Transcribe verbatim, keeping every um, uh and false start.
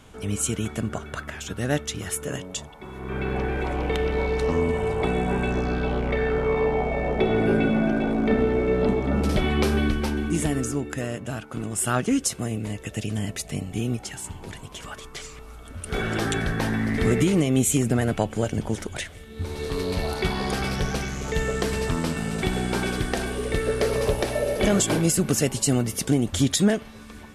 Emisija Ritam Popa kaže da je veče, jeste veče. Dizajner zvuka je Darko Milosavljević, moje ime je Katarina Epštajn-Dimić, ja sam urednik i voditelj ove divne emisije iz domena popularne kulture. Današnju emisiju posvetit ćemo disciplini kičme,